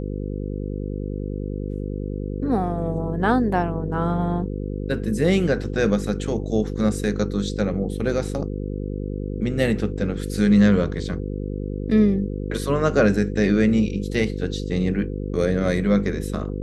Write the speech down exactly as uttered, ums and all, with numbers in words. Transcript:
もう、なんだろうな。だって全員が例えばさ、超幸福な生活をしたらもうそれがさ、みんなにとっての普通になるわけじゃん。うん。その中で絶対上に行きたい人たちっているはいるわけでさ、